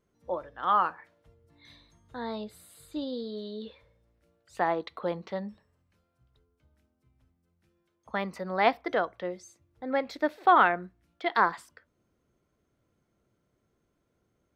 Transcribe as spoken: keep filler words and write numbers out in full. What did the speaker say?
or an R. I see, sighed Quentin. Quentin left the doctor's and went to the farm to ask.